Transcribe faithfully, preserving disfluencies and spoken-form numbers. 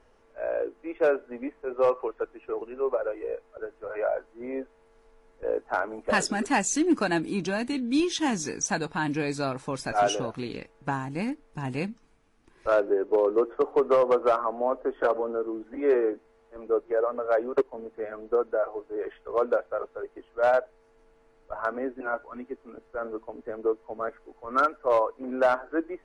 بیش از دویست هزار فرصت شغلی رو برای آرزوهای عزیز تأمین کردیم. پس من تصحیح میکنم ایجاد بیش از صد و پنجاه هزار فرصت بله. شغلیه. بله بله بله با لطف خدا و زحمات شبانه روزی امدادگران غیور کمیته امداد در حوزه اشتغال در سراسر کشور و همه ذی‌نفعانی که تونستن به کمیته امداد کمک بکنن تا این لحظه بیست